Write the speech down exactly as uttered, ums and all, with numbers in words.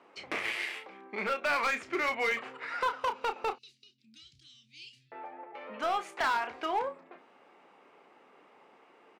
No dawaj, spróbuj. Gotowi? Do startu?